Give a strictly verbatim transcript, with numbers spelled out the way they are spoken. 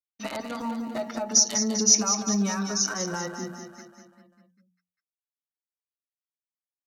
Veränderungen etwa bis Ende des laufenden Jahres einleiten.